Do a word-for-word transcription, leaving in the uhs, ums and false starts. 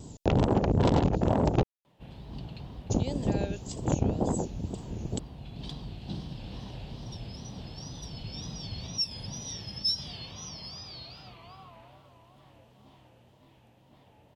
Мне нравится джаз.